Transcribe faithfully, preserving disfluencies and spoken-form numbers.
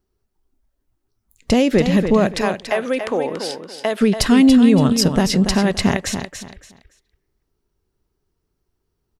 David had worked out every pause, every tiny nuance of that entire text.